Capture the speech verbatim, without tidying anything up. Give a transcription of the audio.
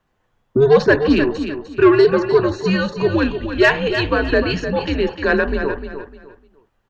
Hubo saqueos, problemas conocidos como el pillaje y vandalismo en escala menor.